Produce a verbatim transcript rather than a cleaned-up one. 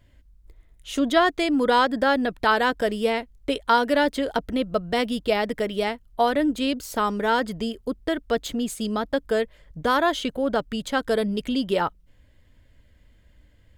शुजा ते मुराद दा नबटारा करियै ते आगरा च अपने बब्बै गी कैद करियै, औरंगजेब सामराज दी उत्तर पच्छमी सीमा तक्कर दारा शिकोह दा पीछा करन निकली गेआ।